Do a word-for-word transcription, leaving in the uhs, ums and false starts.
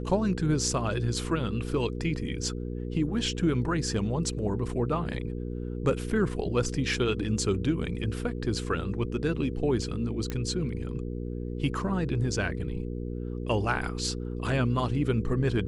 Calling to his side his friend Philoctetes, he wished to embrace him once more before dying, but fearful lest he should, in so doing, infect his friend with the deadly poison that was consuming him, he cried in his agony, "Alas, I am not even permitted